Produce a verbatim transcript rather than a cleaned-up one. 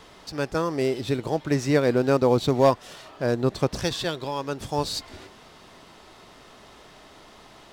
Ce matin, mais j'ai le grand plaisir et l'honneur de recevoir euh, notre très cher grand rabbin de France,